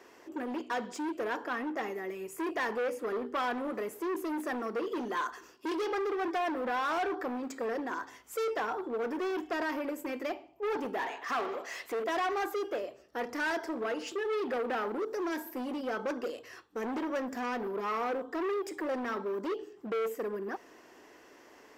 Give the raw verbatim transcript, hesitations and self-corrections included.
ನಲ್ಲಿ ಅಜ್ಜಿ ತರ ಕಾಣ್ತಾ ಇದ್ದಾಳೆ. ಸೀತಾಗೆ ಸ್ವಲ್ಪಾನು ಡ್ರೆಸ್ಸಿಂಗ್ ಸೆನ್ಸ್ ಅನ್ನೋದೇ ಇಲ್ಲ. ಹೀಗೆ ಬಂದಿರುವಂತಹ ನೂರಾರು ಕಮೆಂಟ್ ಗಳನ್ನ ಸೀತಾ ಓದದೇ ಇರ್ತಾರ ಹೇಳಿ ಸ್ನೇಹಿತರೆ? ಓದಿದ್ದಾರೆ. ಹೌದು, ಸೀತಾರಾಮ ಸೀತೆ ಅರ್ಥಾತ್ ವೈಷ್ಣವಿ ಗೌಡ ಅವರು ತಮ್ಮ ಸೀರೆಯ ಬಗ್ಗೆ ಬಂದಿರುವಂತಹ ನೂರಾರು ಕಮೆಂಟ್ ಗಳನ್ನ ಓದಿ ಬೇಸರವನ್ನ